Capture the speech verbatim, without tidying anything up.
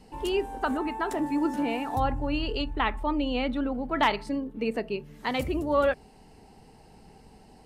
कि सब लोग इतना कंफ्यूज्ड हैं और कोई एक प्लेटफॉर्म नहीं है जो लोगों को डायरेक्शन दे सके, एंड आई थिंक वो